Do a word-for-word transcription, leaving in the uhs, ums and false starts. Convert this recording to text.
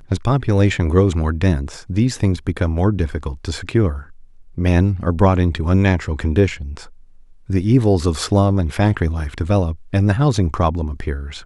As population grows more dense, these things become more difficult to secure. Men are brought into unnatural conditions. The evils of slum and factory life develop, and the housing problem appears.